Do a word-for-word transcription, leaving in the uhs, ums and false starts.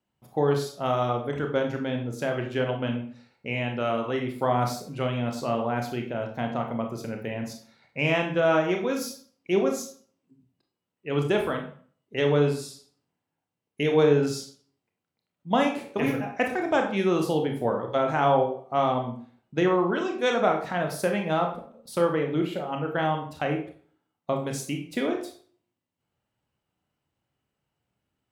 Of course, uh, Victor Benjamin, the Savage Gentleman, and uh, Lady Frost joining us uh, last week, uh, kind of talking about this in advance. And uh, it was, it was, it was different. It was, it was, Mike, we, I talked about you this a little before, about how um, they were really good about kind of setting up sort of a Lucha Underground type of mystique to it.